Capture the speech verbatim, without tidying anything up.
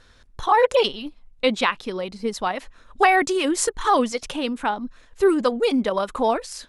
"Partly," ejaculated his wife. "Where do you suppose it came from? Through the window, of course."